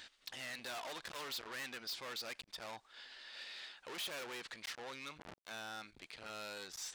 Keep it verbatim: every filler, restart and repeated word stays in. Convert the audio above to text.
And uh, all the colors are random as far as I can tell. I wish I had a way of controlling them, um, because